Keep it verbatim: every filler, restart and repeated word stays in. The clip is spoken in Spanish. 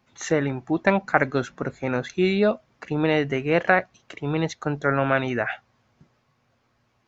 Se le imputan cargos por genocidio, crímenes de guerra y crímenes contra la humanidad.